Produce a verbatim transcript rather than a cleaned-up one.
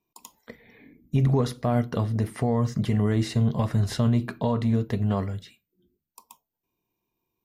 It was part of the fourth generation of Ensoniq audio technology.